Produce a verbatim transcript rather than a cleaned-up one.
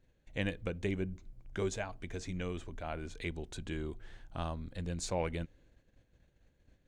in it, but David goes out because he knows what God is able to do. Um, and then Saul again